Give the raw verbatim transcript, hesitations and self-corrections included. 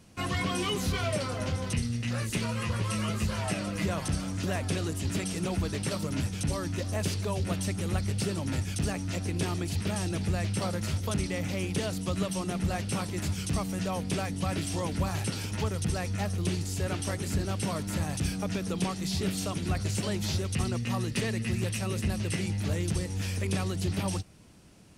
Yo, black militant taking over the government. Word to Esco, I take it like a gentleman. Black economics, buying the black products. Funny they hate us, but love on our black pockets. Profit off black bodies worldwide. What if black athletes said I'm practicing apartheid? I bet the market shifts something like a slave ship. Unapologetically, a talent's not to be played with. Acknowledging power.